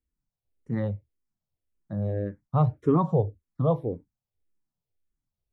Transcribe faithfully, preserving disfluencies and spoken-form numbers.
T. Ee, ha trafo. Trafo.